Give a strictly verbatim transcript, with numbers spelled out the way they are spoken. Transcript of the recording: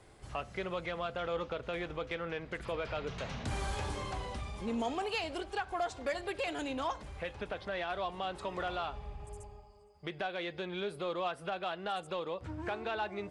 ಹಕ್ಕಿನ ಬಗ್ಗೆ ಮಾತಾಡೋರು ಕರ್ತವ್ಯದ ಬಗ್ಗೆನೂ ನೆನ್ಪಿಟ್ಕೋಬೇಕಾಗುತ್ತೆ. ನಿಮ್ಮಮ್ಮನಿಗೆ ಎದುರುತ್ರ ಕೊಡೋಷ್ಟು ಬೆಳೆದ್ಬಿಟ್ಟೇನೋ ನೀನು? ಹೆತ್ತ ತಕ್ಷಣ ಯಾರು ಅಮ್ಮ ಅನ್ಸ್ಕೊಂಡ್ಬಿಡಲ್ಲ. ಬಿದ್ದಾಗ ಎದ್ದು ನಿಲ್ಲಿಸಿದವರು, ಹಸಿದಾಗ ಅನ್ನ ಹಾಕ್ದವ್ರು, ಕಂಗಾಲಾಗಿ